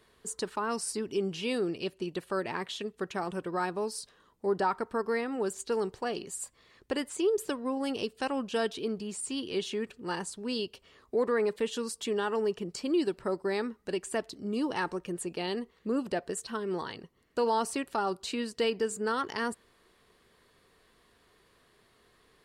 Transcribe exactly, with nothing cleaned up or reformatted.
to file suit in June if the Deferred Action for Childhood Arrivals, or DACA program, was still in place. But it seems the ruling a federal judge in D C issued last week, ordering officials to not only continue the program, but accept new applicants again, moved up his timeline. The lawsuit filed Tuesday does not ask